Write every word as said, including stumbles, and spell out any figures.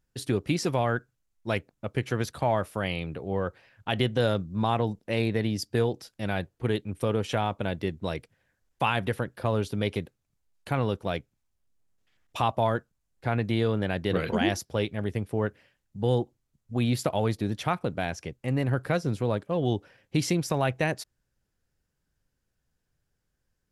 just do a piece of art, like a picture of his car framed, or I did the Model A that he's built and I put it in Photoshop and I did like five different colors to make it kind of look like pop art kind of deal. And then I did right. a brass plate and everything for it. Well, we used to always do the chocolate basket. And then her cousins were like, oh, well, he seems to like that.